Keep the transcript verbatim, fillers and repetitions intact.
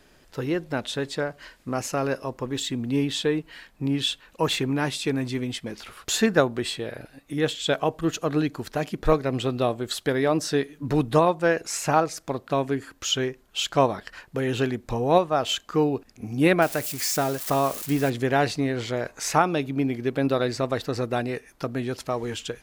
to jedna trzecia ma salę o powierzchni mniejszej niż osiemnaście na dziewięć metrów. Przydałby się jeszcze oprócz Orlików taki program rządowy wspierający budowę sal sportowych przy szkołach, bo jeżeli połowa szkół nie ma takich sal, to widać wyraźnie, że same gminy, gdy będą realizować to zadanie, to będzie trwało jeszcze